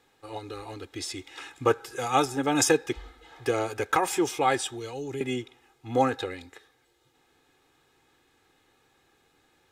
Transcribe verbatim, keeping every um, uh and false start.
on the on the P C. But uh, as Nirvana said, the, the the curfew flights we're already monitoring.